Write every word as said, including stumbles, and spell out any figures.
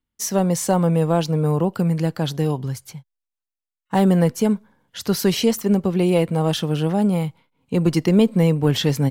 с вами самыми важными уроками для каждой области. А именно тем, что существенно повлияет на ваше выживание и будет иметь наибольшее значение.